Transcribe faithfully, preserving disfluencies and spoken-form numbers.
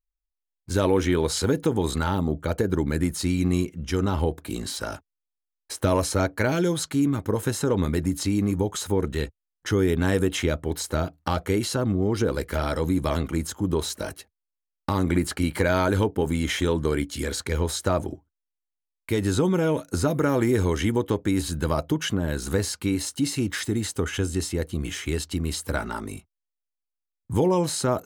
Založil svetovo známu katedru medicíny Johna Hopkinsa. Stal sa kráľovským profesorom medicíny v Oxforde, čo je najväčšia podsta, akej sa môže lekárovi v Anglicku dostať. Anglický kráľ ho povýšil do rytierského stavu. Keď zomrel, zabral jeho životopis dva tučné zväzky s tisícštyristošesťdesiatšesť stranami. Volal sa